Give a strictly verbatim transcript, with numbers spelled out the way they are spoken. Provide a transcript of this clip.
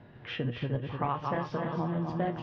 Should, should the process of home inspection